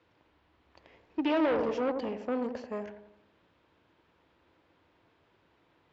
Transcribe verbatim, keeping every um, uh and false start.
белый или желтый айфон икс эр